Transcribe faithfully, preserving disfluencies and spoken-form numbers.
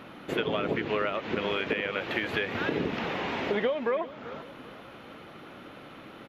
Said a lot of people are out in the middle of the day on a Tuesday. How's it going, bro?